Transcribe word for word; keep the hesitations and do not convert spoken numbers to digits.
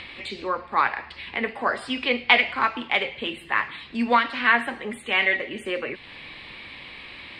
to your product. And of course, you can edit, copy, edit, paste that. You want to have something standard that you say about your